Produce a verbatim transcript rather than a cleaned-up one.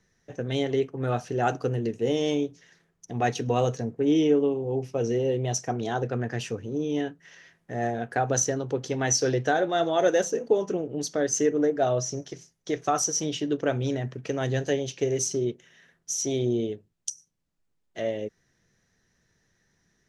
também ali com o meu afilhado quando ele vem, um bate-bola tranquilo, ou fazer minhas caminhadas com a minha cachorrinha. É, acaba sendo um pouquinho mais solitário, mas uma hora dessa eu encontro uns parceiros legais, assim, que, que faça sentido para mim, né? Porque não adianta a gente querer se, se